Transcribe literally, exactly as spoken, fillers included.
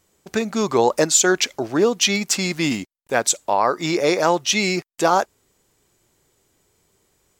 Open Google and search RealG T V. That's R E A L G dot